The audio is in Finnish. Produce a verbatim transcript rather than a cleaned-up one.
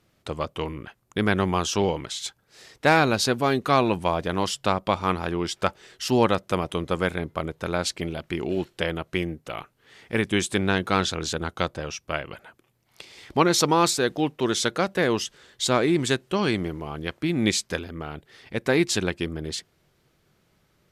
pelottava tunne, nimenomaan Suomessa. Täällä se vain kalvaa ja nostaa pahanhajuista, suodattamatonta verenpainetta läskin läpi uutteena pintaan, erityisesti näin kansallisena kateuspäivänä. Monessa maassa ja kulttuurissa kateus saa ihmiset toimimaan ja pinnistelemään, että itselläkin menisi